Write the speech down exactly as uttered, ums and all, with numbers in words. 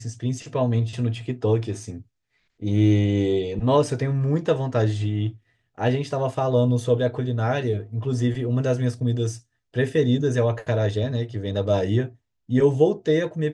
principalmente no TikTok, assim. E, nossa, eu tenho muita vontade de ir. A gente estava falando sobre a culinária, inclusive uma das minhas comidas preferidas é o acarajé, né, que vem da Bahia. E eu voltei a comer